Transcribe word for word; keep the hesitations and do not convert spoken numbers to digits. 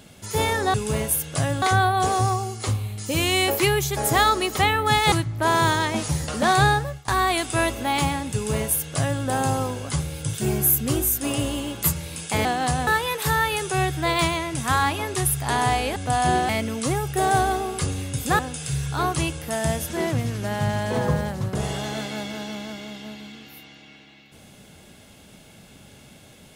Whisper low, if you should tell me farewell, goodbye, lullaby a birdland, whisper low, kiss me sweet, and high and high in birdland, high in the sky above, and we'll go fly, all because we're in love.